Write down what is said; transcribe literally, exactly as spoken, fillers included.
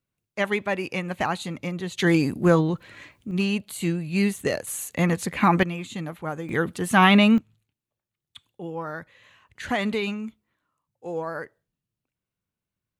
everybody in the fashion industry will need to use this. And it's a combination of whether you're designing or trending or